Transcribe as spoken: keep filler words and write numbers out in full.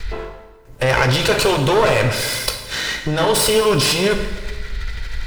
É, a dica que eu dou é não se iludir